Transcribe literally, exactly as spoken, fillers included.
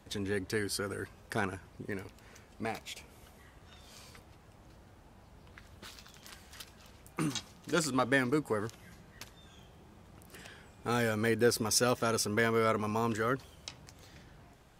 matching jig too, so they're kind of, you know, matched. This is my bamboo quiver. I uh, made this myself out of some bamboo out of my mom's yard.